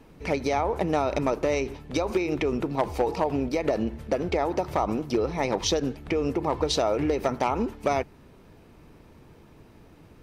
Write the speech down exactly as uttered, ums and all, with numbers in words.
Thầy giáo en em tê, giáo viên trường Trung học phổ thông Gia Định đánh tráo tác phẩm giữa hai học sinh trường Trung học cơ sở Lê Văn Tám và